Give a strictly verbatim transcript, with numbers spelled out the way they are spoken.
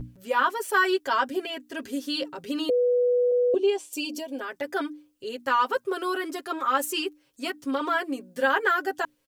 व्यावसायिकाभिनेतृभिः अभिनीतं Julius सीजर् नाटकम् एतावत् मनोरञ्जकम् आसीत् यत् मम निद्रा नागता।